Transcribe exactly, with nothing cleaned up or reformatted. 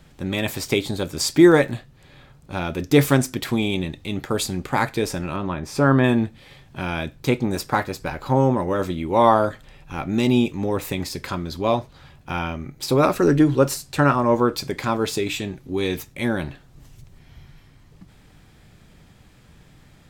the manifestations of the Spirit, uh, the difference between an in-person practice and an online sermon, uh, taking this practice back home or wherever you are, uh, many more things to come as well. Um, so without further ado, let's turn it on over to the conversation with Aaron.